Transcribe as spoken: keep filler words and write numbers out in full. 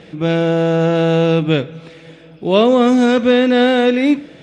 باب ووهبنا لك